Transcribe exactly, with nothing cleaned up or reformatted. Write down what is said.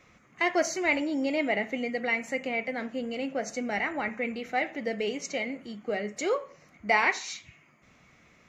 ആ ക്വസ്റ്റ്യൻ വേണമെങ്കിൽ ഇങ്ങനെയും വരാം, ഫിൽ ഇൻ ദ ബ്ലാങ്ക്സ് ഒക്കെ ആയിട്ട് നമുക്ക് ഇങ്ങനെയും ക്വസ്റ്റ്യൻ വരാം. One twenty five to the base ten equal to dash